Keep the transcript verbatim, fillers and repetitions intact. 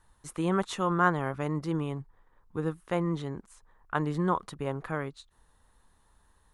is the immature manner of Endymion with a vengeance, and is not to be encouraged.